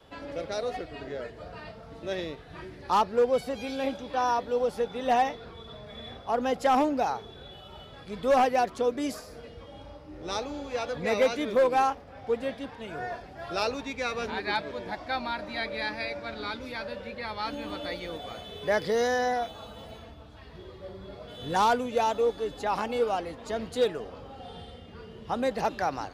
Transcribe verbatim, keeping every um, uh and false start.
सरकारों से टूट गया? नहीं, आप लोगों से दिल नहीं टूटा, आप लोगों से दिल है। और मैं चाहूँगा कि दो हज़ार चौबीस लालू यादव नेगेटिव होगा, पॉजिटिव नहीं होगा। लालू जी की आवाज़ में आपको धक्का मार दिया गया है, एक बार लालू यादव जी की आवाज़ में बताइए वो बात। देखिए, लालू यादव के चाहने वाले चमचे लोग हमें धक्का मार